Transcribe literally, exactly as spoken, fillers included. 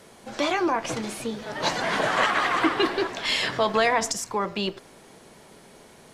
Better marks than a C. Well, Blair has to score B.